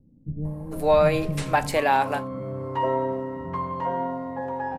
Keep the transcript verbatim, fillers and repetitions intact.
Vuoi macelarla?